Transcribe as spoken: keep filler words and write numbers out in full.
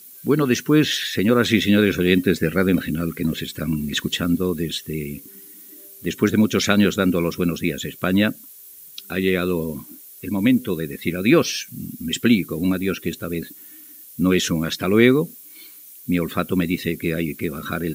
Bueno, después, señoras y señores oyentes de Radio Nacional que nos están escuchando desde después de muchos años dando los buenos días a España, ha llegado el momento de decir adiós. Me explico, un adiós que esta vez no es un hasta luego. Mi olfato me dice que hay que bajar el